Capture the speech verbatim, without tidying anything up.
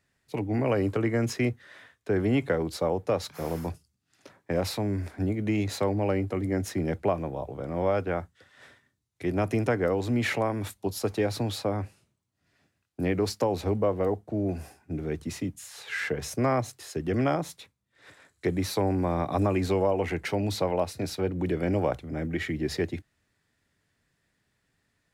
K umelej inteligencii to je vynikajúca otázka, lebo ja som nikdy sa umelej inteligencii neplánoval venovať a keď nad tým tak rozmýšľam, v podstate ja som sa nedostal zhruba v roku dvetisícšestnásť sedemnásť, kedy som analyzoval, že čomu sa vlastne svet bude venovať v najbližších desiatich